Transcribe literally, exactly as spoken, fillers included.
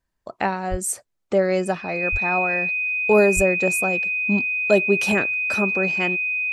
as there is a higher power, or is there just like like we can't comprehend